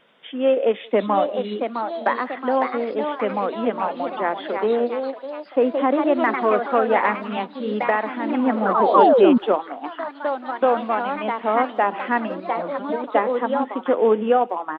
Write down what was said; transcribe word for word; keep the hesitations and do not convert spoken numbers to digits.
اجتماعی و اخلاق اجتماعی ما منجر شده، سیطره نهادهای امنیتی بر همه موضوعات جامعه هست. به عنوان مثال در همین موضوع در تماسی که اولیا با من